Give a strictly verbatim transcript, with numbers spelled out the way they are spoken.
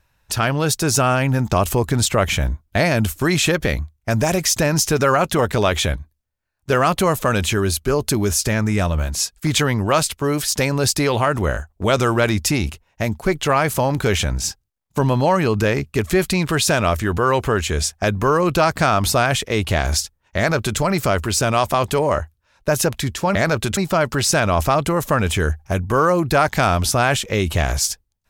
Timeless design and thoughtful construction, and free shipping, and that extends to their outdoor collection. Their outdoor furniture is built to withstand the elements, featuring rust-proof stainless steel hardware, weather-ready teak, and quick-dry foam cushions. For Memorial Day, get fifteen percent off your Burrow purchase at burrow.com slash ACAST and up to twenty-five percent off outdoor. That's up to twenty and up to twenty-five percent off outdoor furniture at burrow.com slash ACAST.